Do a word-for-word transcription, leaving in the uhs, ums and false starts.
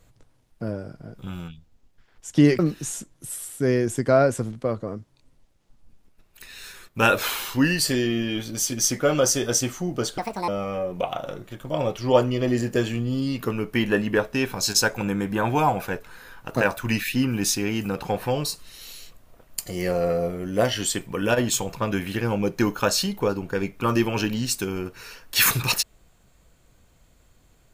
Euh, Hmm. ce qui est, c'est, c'est quand même, ça fait peur quand même. Bah pff, oui, c'est c'est c'est quand même assez assez fou parce que En fait, on a... euh, bah quelque part on a toujours admiré les États-Unis comme le pays de la liberté. Enfin, c'est ça qu'on aimait bien voir en fait à Ouais. travers tous les films, les séries de notre enfance. Et euh, là, je sais, là, ils sont en train de virer en mode théocratie, quoi. Donc avec plein d'évangélistes euh, qui font partie